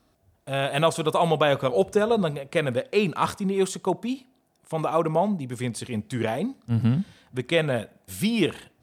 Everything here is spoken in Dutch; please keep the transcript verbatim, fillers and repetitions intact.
Uh, en als we dat allemaal bij elkaar optellen, dan kennen we één achttiende-eeuwse kopie van de oude man. Die bevindt zich in Turijn. Mm-hmm. We kennen vier